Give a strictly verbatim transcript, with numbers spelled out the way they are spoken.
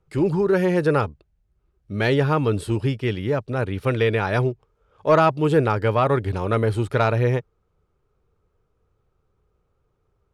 کیوں گھور رہے ہیں جناب؟ میں یہاں منسوخی کے لیے اپنا ری فنڈ لینے آیا ہوں اور آپ مجھے ناگوار اور گھناؤنا محسوس کرا رہے ہیں۔